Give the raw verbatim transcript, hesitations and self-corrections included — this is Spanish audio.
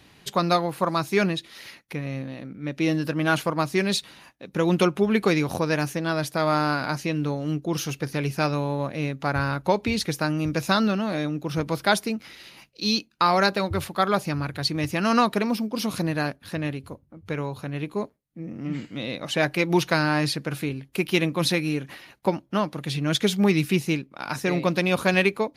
Cuando hago formaciones, que me piden determinadas formaciones, pregunto al público y digo, joder, hace nada estaba haciendo un curso especializado eh, para copies que están empezando, ¿no? Eh, un curso de podcasting, y ahora tengo que enfocarlo hacia marcas. Y me decían, no, no, queremos un curso genera- genérico, pero genérico... Eh, o sea, ¿qué busca ese perfil? ¿Qué quieren conseguir? ¿Cómo? No, porque si no es que es muy difícil hacer sí. un contenido genérico